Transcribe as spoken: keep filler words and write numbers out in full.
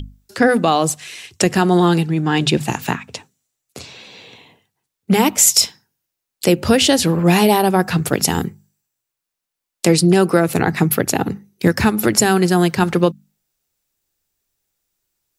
curveballs to come along and remind you of that fact. Next, they push us right out of our comfort zone. There's no growth in our comfort zone. Your comfort zone is only comfortable